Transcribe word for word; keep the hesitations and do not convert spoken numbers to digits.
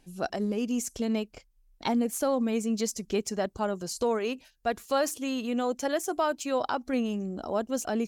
a ladies' clinic. And it's so amazing just to get to that part of the story. But firstly, you know, tell us about your upbringing. What was Ali